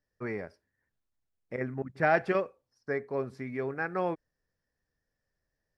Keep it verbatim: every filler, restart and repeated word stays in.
veas. El muchacho se consiguió una novia